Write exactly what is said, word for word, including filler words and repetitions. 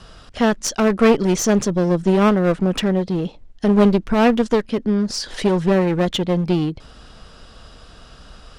Cats are greatly sensible of the honor of maternity, and when deprived of their kittens, feel very wretched indeed.